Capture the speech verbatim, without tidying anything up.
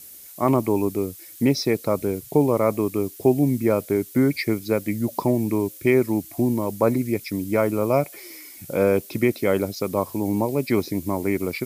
Anadolu'dur, Meseta'dır, Colorado'dur, Kolumbiyadır, Böyük Hövzədir, Yukondur, Peru, Puna, Boliviya kimi yaylalar, e, Tibet yaylası daxil olmaqla geosinknalda yerləşir.